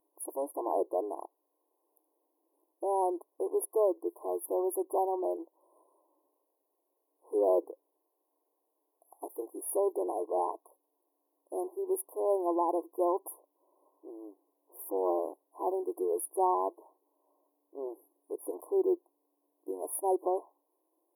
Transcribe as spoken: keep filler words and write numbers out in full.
It's the first time I had done that. And it was good because there was a gentleman who had, I think he served in Iraq, and he was carrying a lot of guilt mm. for having to do his job, mm. which included being a sniper.